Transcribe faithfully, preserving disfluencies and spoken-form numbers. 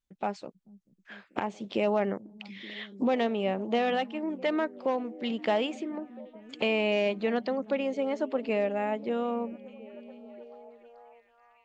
paso. Así que bueno, bueno amiga, de verdad que es un tema complicadísimo. Eh, yo no tengo experiencia en eso porque de verdad yo